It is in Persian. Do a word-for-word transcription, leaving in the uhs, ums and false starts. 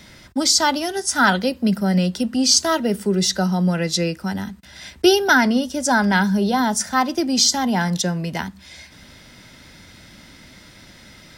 مشتریان رو ترغیب میکنه که بیشتر به فروشگاه ها مراجعه کنن. به این معنی که در نهایت خرید بیشتری انجام میدن.